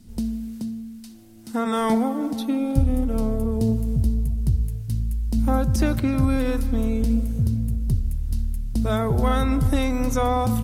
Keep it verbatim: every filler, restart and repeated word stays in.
And I want you to know I took it with me that when things are